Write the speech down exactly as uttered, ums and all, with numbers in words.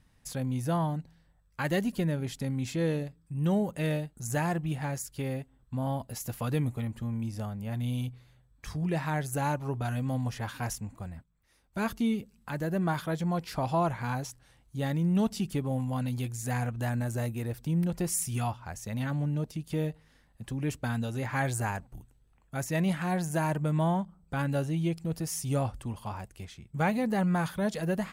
کسر میزان عددی که نوشته میشه نوع ضربی هست که ما استفاده میکنیم تو میزان، یعنی طول هر ضرب رو برای ما مشخص میکنه. وقتی عدد مخرج ما چهار هست، یعنی نوتی که به عنوان یک ضرب در نظر گرفتیم نوت سیاه هست، یعنی همون نوتی که طولش به اندازه هر ضرب بود. پس یعنی هر ضرب ما به اندازه یک نوت سیاه طول خواهد کشید. و اگر در مخرج عدد